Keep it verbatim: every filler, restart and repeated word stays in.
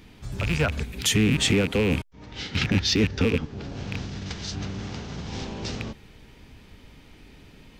Así se hace. Sí, sí a todo. Sí a todo.